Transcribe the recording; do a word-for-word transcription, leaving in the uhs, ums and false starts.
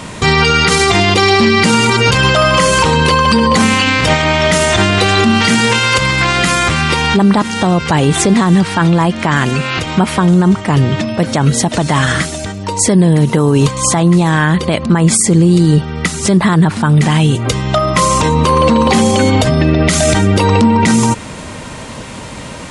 ลำดับต่อไปเส้นทางฟังรายการมาฟังน้ำกันประจำสัปดาห์เสนอโดยไซญาและไมซิลีเส้นทางฟังได้